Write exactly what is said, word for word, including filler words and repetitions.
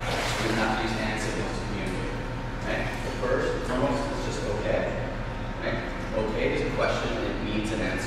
We do not use hand signals to communicate. Right? The first and foremost is just okay. Right? Okay is a question and it needs an answer.